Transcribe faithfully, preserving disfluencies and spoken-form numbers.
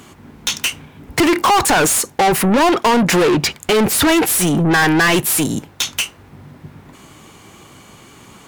three quarters of one hundred and twenty na ninety.